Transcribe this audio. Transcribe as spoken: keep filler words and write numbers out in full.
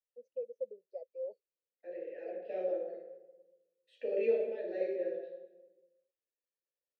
उसकी वजह से डूब जाते हो। अरे यार क्या बात है, स्टोरी ऑफ माय लाइफ यार।